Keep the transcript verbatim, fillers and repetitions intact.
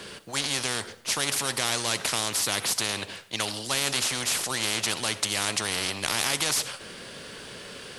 we either trade for a guy like Con Sexton, you know, land a huge free agent like DeAndre Ayton. I, I guess